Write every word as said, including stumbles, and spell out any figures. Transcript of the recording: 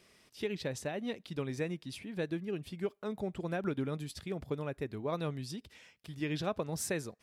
Thierry Chassagne, qui dans les années qui suivent va devenir une figure incontournable de l'industrie en prenant la tête de Warner Music, qu'il dirigera pendant seize ans.